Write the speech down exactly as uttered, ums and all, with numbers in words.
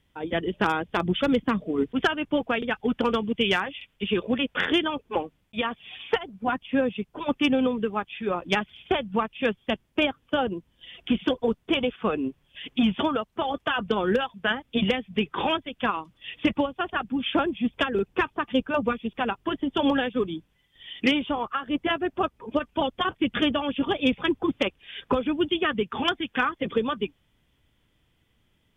Il y a, ça, ça bouchonne, mais ça roule. Vous savez pourquoi il y a autant d'embouteillages? J'ai roulé très lentement. Il y a sept voitures, j'ai compté le nombre de voitures. Il y a sept voitures, sept personnes qui sont au téléphone. Ils ont leur portable dans leurs mains, ils laissent des grands écarts. C'est pour ça que ça bouchonne jusqu'à le Cap Sacré-Cœur, voire jusqu'à la possession Moulin-Joly. Les gens, arrêtez avec votre portable, c'est très dangereux et ils freinent coup sec. Quand je vous dis qu'il y a des grands écarts, c'est vraiment des